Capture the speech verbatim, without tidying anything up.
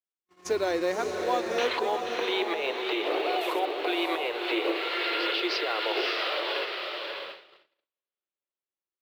Today they haven't won the opening. Complimenti, complimenti, ci siamo.